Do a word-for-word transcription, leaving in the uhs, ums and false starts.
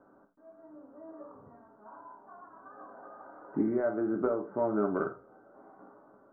Do you have Isabel's phone number?